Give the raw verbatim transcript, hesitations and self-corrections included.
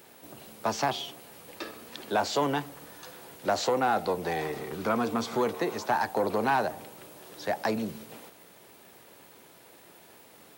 pasar. La zona, la zona donde el drama es más fuerte está acordonada. O sea, hay